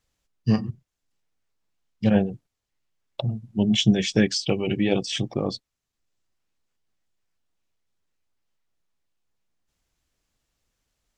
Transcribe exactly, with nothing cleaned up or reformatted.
Hı. Yani bunun için de işte ekstra böyle bir yaratıcılık lazım.